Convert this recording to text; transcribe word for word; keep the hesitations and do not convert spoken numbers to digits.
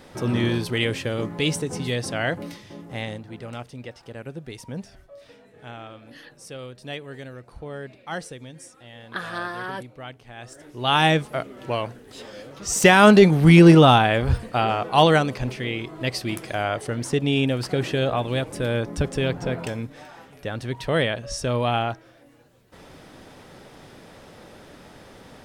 News radio show based at C J S R, and we don't often get to get out of the basement. Um, so tonight we're going to record our segments, and uh, uh-huh. they're going to be broadcast live, uh, well, sounding really live uh, all around the country next week, uh, from Sydney, Nova Scotia, all the way up to Tuktoyaktuk and down to Victoria. So uh,